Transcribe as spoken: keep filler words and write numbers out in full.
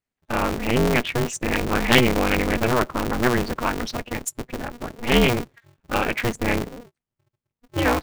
um, hanging a tree stand, like hanging one anyway, the newer climber, I've never used a climber, so I can't speak to that, but hanging uh, a tree stand, you know,